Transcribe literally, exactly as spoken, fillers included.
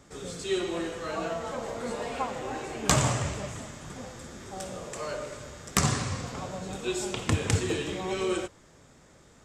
Still working right now. All right. So this, yeah, Tia, you can go with.